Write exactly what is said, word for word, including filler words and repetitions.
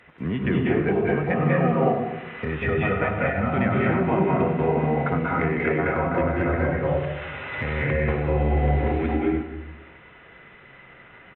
にじゅうご号この辺の少子化って本当にあのショーバウンドと関係が変わってますけど、えーと